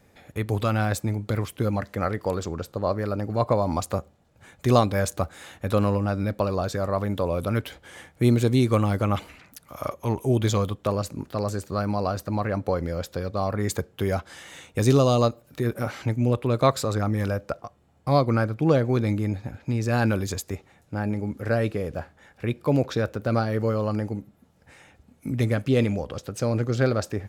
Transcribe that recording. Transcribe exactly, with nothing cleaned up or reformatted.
ei puhuta enää edes niin kuin perustyömarkkinarikollisuudesta, vaan vielä niin kuin vakavammasta tilanteesta, että on ollut näitä nepalilaisia ravintoloita. Nyt viimeisen viikon aikana on uutisoitu tällaisista thaimaalaisista marjanpoimijoista, joita on riistetty. Ja, ja sillä lailla niin mulle tulee kaksi asiaa mieleen, että A, kun näitä tulee kuitenkin niin säännöllisesti näin niin kuin räikeitä rikkomuksia, että tämä ei voi olla niin kuin mitenkään pienimuotoista. Että se on niin kuin selvästi